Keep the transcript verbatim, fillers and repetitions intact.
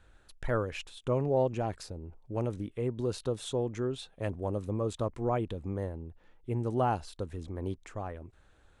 perished Stonewall Jackson, one of the ablest of soldiers and one of the most upright of men, in the last of his many triumphs.